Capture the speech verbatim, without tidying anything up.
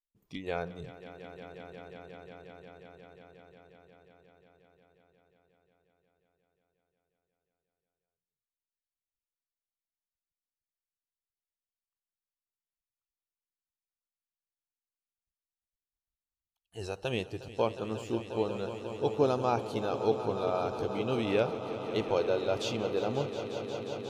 Tutti gli anni. Esattamente, ti portano su con, o con la macchina o con la cabinovia e poi dalla cima della montagna